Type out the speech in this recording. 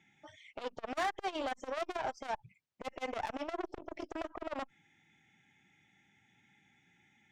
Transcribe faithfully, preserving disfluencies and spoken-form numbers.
El tomate y la cebolla, o sea, depende. A mí me gusta un poquito más como más